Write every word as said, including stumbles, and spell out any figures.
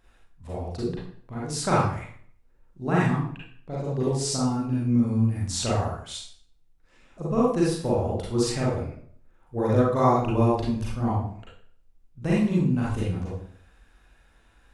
vaulted by the sky, lamped by the little sun and moon and stars. Above this vault was heaven, where their God dwelt enthroned. They knew nothing of the